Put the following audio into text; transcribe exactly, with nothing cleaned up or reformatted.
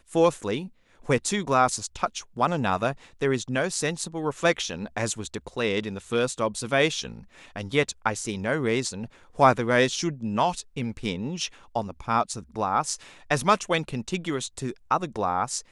Fourthly, where two glasses touch one another, there is no sensible reflection, as was declared in the first observation, and yet I see no reason why the rays should not impinge on the parts of the glass, as much when contiguous to other glass